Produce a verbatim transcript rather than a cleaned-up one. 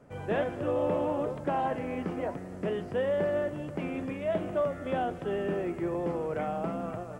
De sus caricias el sentimiento me hace llorar.